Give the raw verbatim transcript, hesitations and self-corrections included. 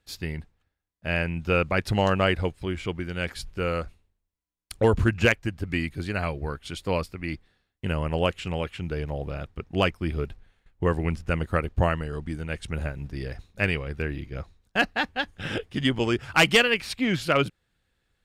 Steen. And uh, by tomorrow night, hopefully she'll be the next, uh, or projected to be, because you know how it works. There still has to be, you know, an election, election day and all that. But likelihood, whoever wins the Democratic primary will be the next Manhattan D A. Anyway, there you go. Can you believe? I get an excuse. I was